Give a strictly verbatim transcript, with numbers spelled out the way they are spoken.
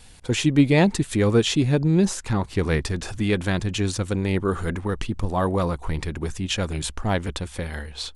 so she began to feel that she had miscalculated the advantages of a neighborhood where people are well acquainted with each other's private affairs.